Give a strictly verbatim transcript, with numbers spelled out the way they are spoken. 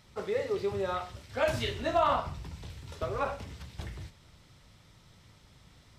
别酒行不行？赶紧的吧，等着。